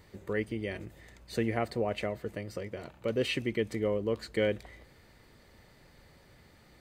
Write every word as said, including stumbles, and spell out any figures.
break again. So you have to watch out for things like that. But this should be good to go. It looks good.